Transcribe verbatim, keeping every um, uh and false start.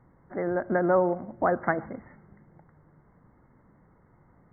the, the low oil prices.